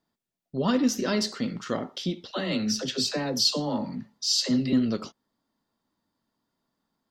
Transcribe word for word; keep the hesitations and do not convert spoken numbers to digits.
Why does the ice cream truck keep playing such a sad song, Send in the Clouds?